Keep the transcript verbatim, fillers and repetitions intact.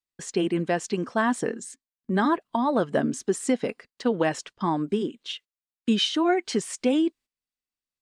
estate investing classes, not all of them specific to West Palm Beach. Be sure to stay